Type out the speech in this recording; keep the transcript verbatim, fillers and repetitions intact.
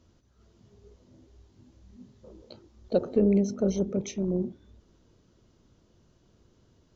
Так ты мне скажи почему.